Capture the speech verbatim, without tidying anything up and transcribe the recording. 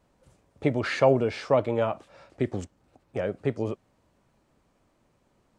people's shoulders shrugging up, people's, you know, people's